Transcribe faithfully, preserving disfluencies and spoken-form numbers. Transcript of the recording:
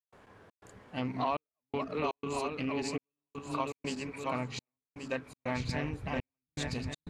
I am all about laws, invisible cosmic connections that transcend time and space.